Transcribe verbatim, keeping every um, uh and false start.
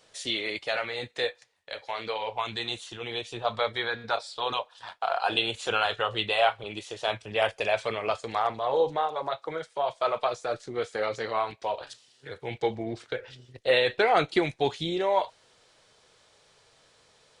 Sì, chiaramente eh, quando, quando inizi l'università vai a vivere da solo, a- all'inizio non hai proprio idea, quindi sei sempre lì al telefono alla tua mamma, oh mamma, ma come fa a fare la pasta al sugo, queste cose qua un po', un po' buffe. Eh, però anche un pochino.